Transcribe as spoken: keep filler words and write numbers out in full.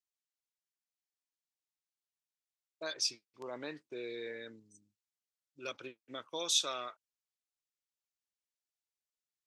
Beh, sicuramente la prima cosa